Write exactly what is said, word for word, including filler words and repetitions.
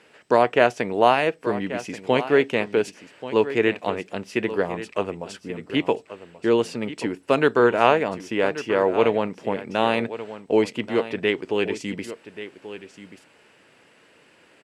broadcasting live from U B C's Point Grey campus, located on the unceded grounds of the Musqueam people. You're listening to Thunderbird Eye on C I T R one oh one point nine. Always keep you up to date with the latest U B C.